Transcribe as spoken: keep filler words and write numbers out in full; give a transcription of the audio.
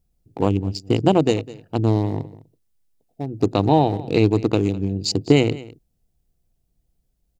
こうありまして、なので、あの、本とかも英語とかで読むようにしてて